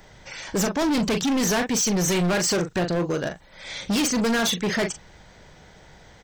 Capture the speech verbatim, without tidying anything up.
заполнен такими записями за январь сорок пятого года. Если бы наши пехотинцы